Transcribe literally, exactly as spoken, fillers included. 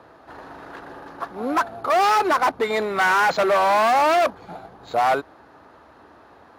Nako, nakatingin na sa loob. Sa